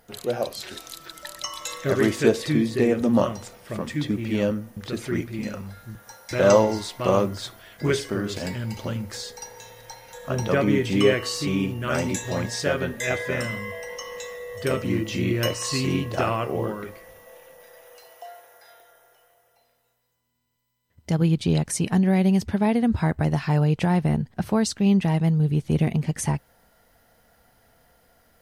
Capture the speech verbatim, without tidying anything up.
Rahel Street. Every fifth Tuesday of the month, from two p.m. to three p.m. Bells, bugs, whispers, and plinks. On W G X C ninety point seven F M. W G X C dot org. W G X C underwriting is provided in part by the Highway Drive-In, a four-screen drive-in movie theater in Coxsackie.